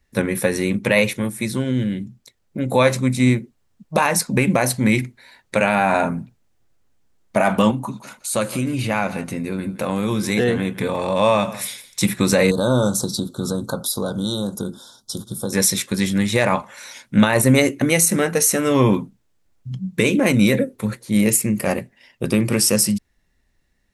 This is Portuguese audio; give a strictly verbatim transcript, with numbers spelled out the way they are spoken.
Também fazia empréstimo. Eu fiz um, um código de básico, bem básico mesmo, para para banco, só que em Java, entendeu? Então eu usei Sei. também P O O, tive que usar herança, tive que usar encapsulamento, tive que fazer essas coisas no geral. Mas a minha, a minha semana tá sendo bem maneira, porque assim, cara, eu tô em processo